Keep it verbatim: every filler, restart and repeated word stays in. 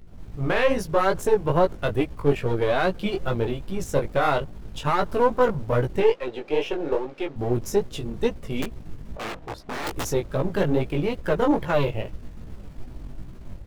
मैं इस बात से बहुत अधिक खुश हो गया कि अमेरिकी सरकार छात्रों पर बढ़ते एजुकेशन लोन के बोझ से चिंतित थी और उसने इसे कम करने के लिए कदम उठाए हैं।